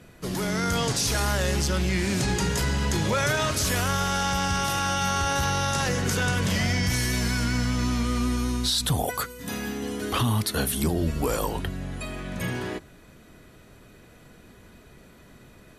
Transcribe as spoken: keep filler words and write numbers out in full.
The world shines on you. The world shines on you. Stalk. Part of your world.